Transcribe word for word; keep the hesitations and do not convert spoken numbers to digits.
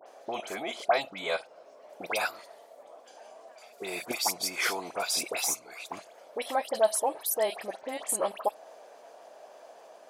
Und für mich ein Bier. Gern. Äh, wissen Sie schon, was Sie essen möchten? Ich möchte das Rumpsteak mit Pilzen und...